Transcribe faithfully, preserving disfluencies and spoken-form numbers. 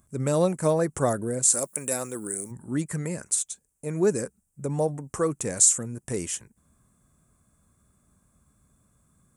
The melancholy progress up and down the room recommenced, and with it the mumbled protests from the patient.